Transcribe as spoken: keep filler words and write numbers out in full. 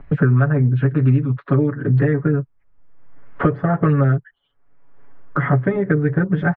في المنهج بشكل جديد والتطور الإبداعي وكده. فبصراحة كنا حرفيا كانت ذكريات مش أحسن